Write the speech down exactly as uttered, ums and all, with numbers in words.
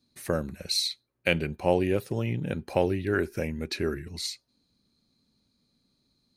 firmness, and in polyethylene and polyurethane materials.